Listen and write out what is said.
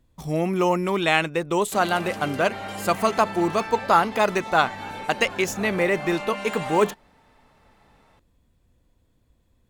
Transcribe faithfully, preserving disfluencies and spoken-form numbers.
home loan ਨੂੰ ਲੈਣ ਦੇ ਦੋ ਸਾਲਾਂ ਦੇ ਅੰਦਰ ਸਫ਼ਲਤਾਪੂਰਵਕ ਭੁਗਤਾਨ ਕਰ ਦਿੱਤਾ ਅਤੇ ਇਸ ਨੇ ਮੇਰੇ ਦਿਲ ਤੋਂ ਇੱਕ ਬੋਝ